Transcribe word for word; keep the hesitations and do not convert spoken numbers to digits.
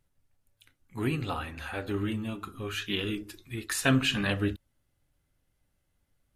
Green Line had to renegotiate the exemption every